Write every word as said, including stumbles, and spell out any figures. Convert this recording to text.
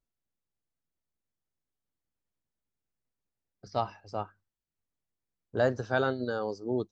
صح صح. لا انت فعلا مظبوط.